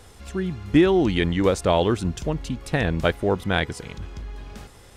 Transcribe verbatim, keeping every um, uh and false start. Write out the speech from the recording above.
three billion U S dollars in twenty ten by Forbes magazine.